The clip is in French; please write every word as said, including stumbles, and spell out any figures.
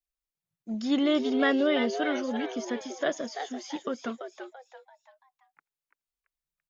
Guillet-Vilmano est le seul aujourd'hui qui satisfasse à ce souci hautain.